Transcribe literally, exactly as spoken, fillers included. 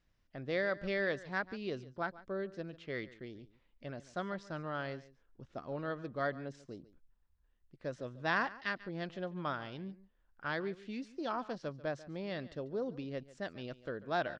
and there appear as happy as blackbirds in a cherry tree in a summer sunrise with the owner of the garden asleep. Because of that apprehension of mine, I refused the office of best man till Willoughby had sent me a third letter.